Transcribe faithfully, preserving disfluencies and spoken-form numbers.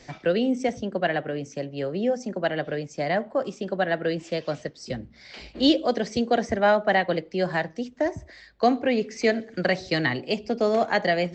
las provincias, cinco para la provincia del Biobío, cinco para la provincia de Arauco y cinco para la provincia de Concepción. Y otros cinco reservados para colectivos artistas con proyección regional. Esto todo a través